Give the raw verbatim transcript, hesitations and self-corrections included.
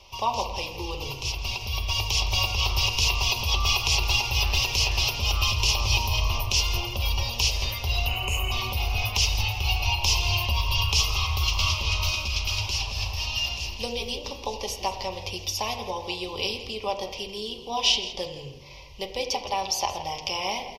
พ่อบอกไพบูลย์លោកអ្នកនាងកំពុងតែស្ដាប់កម្មវិធីផ្សាយរបស់ វី អូ เอ ពីរដ្ឋធានី Washington នៅពេលចាប់ផ្ដើមសវនាការ